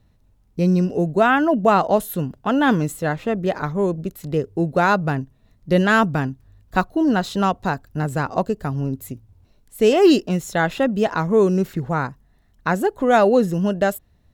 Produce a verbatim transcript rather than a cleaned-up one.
Yɛnyim Oguaa no bɔ a ɔsom ɔnam nsrahwɛbea ahorow bi te dɛ Oguaaban, Denaaban, Kakum National Park na dza ɔkeka ho nti. Sɛ yeyi nsrahwɛbea ahorow no fi hɔ a, adze kor a wodzi ho da